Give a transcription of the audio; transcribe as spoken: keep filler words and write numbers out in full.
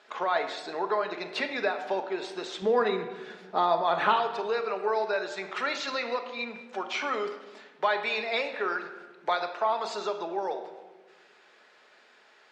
Christ. And we're going to continue that focus this morning um, on how to live in a world that is increasingly looking for truth by being anchored by the promises of the world.